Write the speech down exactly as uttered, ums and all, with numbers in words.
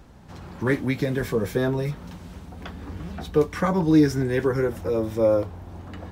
Great weekender for a family. But probably is in the neighborhood of, of uh,